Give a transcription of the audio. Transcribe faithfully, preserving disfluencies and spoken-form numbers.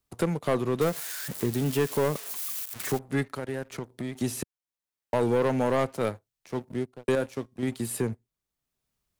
Baktım kadroda Edin Dzeko çok büyük kariyer, çok büyük isim. Alvaro Morata çok büyük kariyer, çok büyük isim.